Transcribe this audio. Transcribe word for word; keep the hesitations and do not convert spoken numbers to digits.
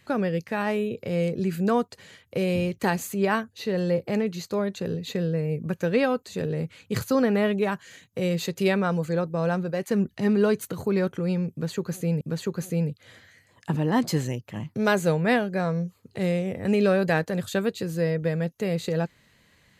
האמריקאי לבנות תעשייה של energy storage, של, של בטריות, של אחסון אנרגיה, שתהיה מהמובילות בעולם, ובעצם הם לא יצטרכו להיות תלויים בשוק הסיני, בשוק הסיני. אבל עד שזה יקרה. מה זה אומר גם? אני לא יודעת, אני חושבת שזה באמת שאלה